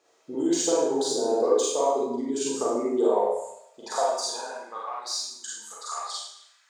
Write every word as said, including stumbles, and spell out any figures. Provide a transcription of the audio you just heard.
Mühlstein wuchs in einer deutschsprachigen jüdischen Familie auf, die traditionell ein liberales Judentum vertrat.